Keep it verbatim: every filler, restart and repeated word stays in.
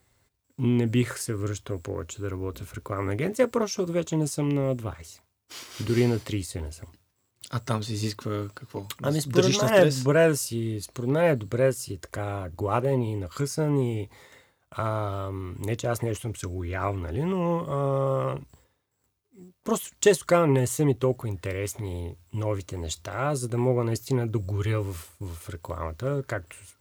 не бих се връщал повече да работя в рекламна агенция, просто защото вече не съм на двайсет. Дори на трийсет не съм. А там се изисква какво? Ами според мен е добре да си, според мен е добре да си така гладен и нахъсан и а, не че аз нещо съм се уял, нали, но а, просто често казвам, не са ми толкова интересни новите неща, за да мога наистина да горя в, в рекламата, както